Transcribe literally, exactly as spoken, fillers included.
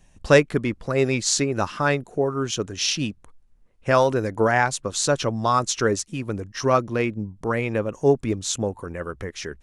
Plague could be plainly seen the hindquarters of the sheep, held in the grasp of such a monster as even the drug-laden brain of an opium smoker never pictured.